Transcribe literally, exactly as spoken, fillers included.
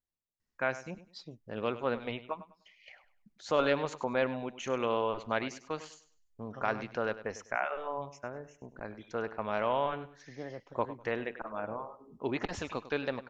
casi, Sí. del Golfo de México. Solemos comer mucho los mariscos, un Ah, caldito de pescado, ¿sabes? Un caldito de camarón, sí, tiene que estar rico. cóctel de camarón. ¿Ubicas el cóctel de